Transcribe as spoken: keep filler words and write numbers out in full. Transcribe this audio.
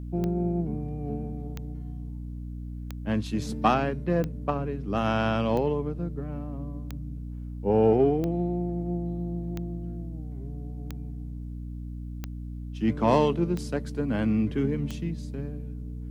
And she spied dead bodies lying all over the ground. Oh, she called to the sexton, and to him she said,